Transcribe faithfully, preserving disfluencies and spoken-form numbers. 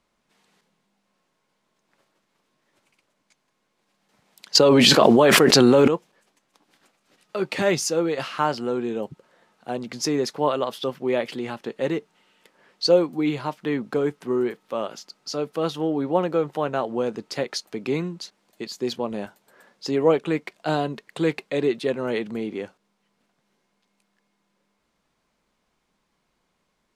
So we just gotta wait for it to load up. Okay, so it has loaded up, and you can see there's quite a lot of stuff we actually have to edit. So we have to go through it first. So first of all, we want to go and find out where the text begins. It's this one here. So you right click and click edit generated media.